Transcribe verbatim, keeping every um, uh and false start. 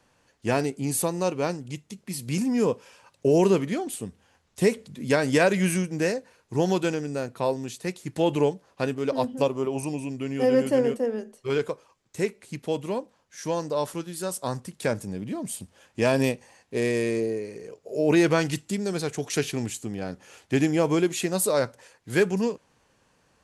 Yani insanlar ben gittik biz bilmiyor. Orada biliyor musun? Tek yani yeryüzünde Roma döneminden kalmış tek hipodrom. Hani böyle Hı hı. atlar böyle uzun uzun dönüyor dönüyor Evet dönüyor. evet evet. Böyle ka- tek hipodrom şu anda Afrodizyas antik kentinde biliyor musun? Yani eee, oraya ben gittiğimde mesela çok şaşırmıştım yani. Dedim ya böyle bir şey nasıl ayak ve bunu